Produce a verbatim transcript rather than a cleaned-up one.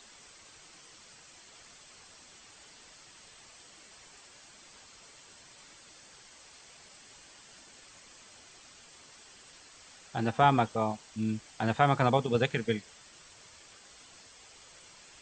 انا فاهمك اه. مم. انا فاهمك، انا برضو بذاكر بال